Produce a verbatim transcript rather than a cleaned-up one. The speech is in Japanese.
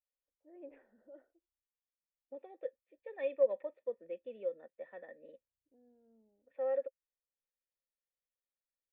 きついな。もともとちっちゃなイボがポツポツできるようになって肌に。うん。触ると